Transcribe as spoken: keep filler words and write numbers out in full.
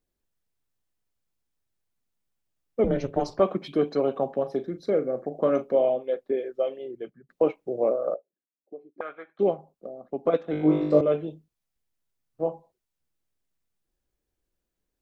Oui, mais je pense pas que tu dois te récompenser toute seule. Ben, pourquoi ne pas emmener tes amis les plus proches pour euh, profiter avec toi? Ben, faut pas être égoïste dans la vie. Tu vois?